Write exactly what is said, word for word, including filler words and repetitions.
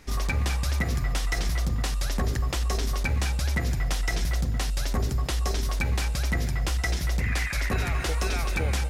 Lapo, lapo.